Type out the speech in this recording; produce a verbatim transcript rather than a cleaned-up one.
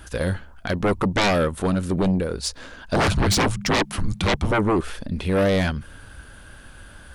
There, I broke a bar of one of the windows. I let myself drop from the top of a roof, and here I am.